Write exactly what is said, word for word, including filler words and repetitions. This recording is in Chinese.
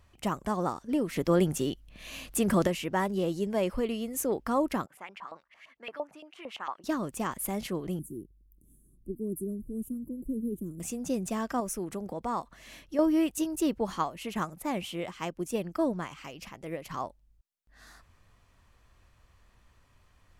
涨到了六十多令吉。进口的石斑也因为汇率因素高涨三成，每公斤至少要价三十五令吉。不过，吉隆坡商工会会长辛建嘉告诉中国报，由于经济不好，市场暂时还不见购买海产的热潮。